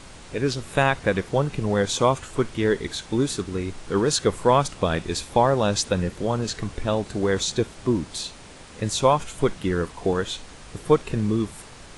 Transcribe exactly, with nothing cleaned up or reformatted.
It is a fact that if one can wear soft footgear exclusively, the risk of frostbite is far less than if one is compelled to wear stiff boots. In soft footgear, of course, the foot can move